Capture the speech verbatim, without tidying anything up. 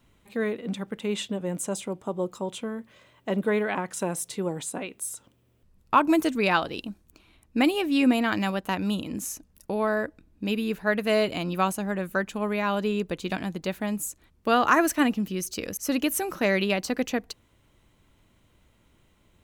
accurate interpretation of ancestral Pueblo culture, and greater access to our sites. Augmented reality. Many of you may not know what that means, or maybe you've heard of it and you've also heard of virtual reality, but you don't know the difference. Well, I was kind of confused too. So to get some clarity, I took a trip to